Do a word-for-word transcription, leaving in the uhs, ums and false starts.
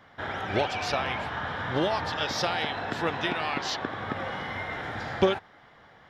What a save. What a save from Dinos. But